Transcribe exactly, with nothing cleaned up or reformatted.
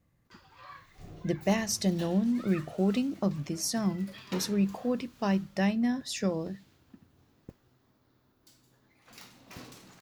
The best known recording of this song was recorded by Dinah Shore.